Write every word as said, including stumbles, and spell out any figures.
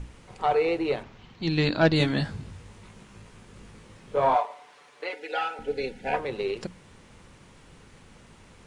or area. Или ариями. So they belong to the family.